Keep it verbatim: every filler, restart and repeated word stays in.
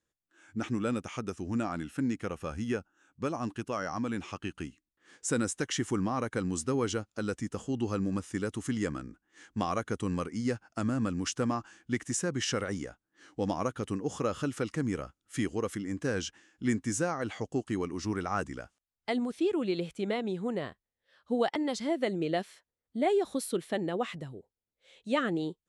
نحن لا نتحدث هنا عن الفن كرفاهية، بل عن قطاع عمل حقيقي. سنستكشف المعركة المزدوجة التي تخوضها الممثلات في اليمن، معركة مرئية أمام المجتمع لاكتساب الشرعية، ومعركة أخرى خلف الكاميرا في غرف الإنتاج لانتزاع الحقوق والأجور العادلة. المثير للاهتمام هنا هو أن هذا الملف لا يخص الفن وحده. يعني